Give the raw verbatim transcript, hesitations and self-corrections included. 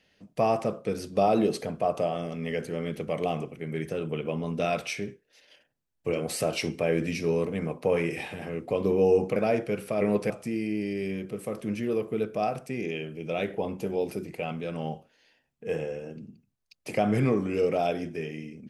Scampata per sbaglio, scampata negativamente parlando, perché in verità volevamo andarci, volevamo starci un paio di giorni, ma poi eh, quando operai per fare un'operati, per farti un giro da quelle parti, eh, vedrai quante volte ti cambiano, eh, ti cambiano gli orari